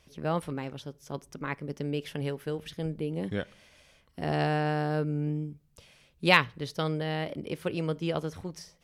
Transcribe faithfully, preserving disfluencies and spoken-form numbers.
Weet je wel, voor mij was dat altijd te maken met een mix van heel veel verschillende dingen. Ja, um, ja dus dan uh, voor iemand die altijd goed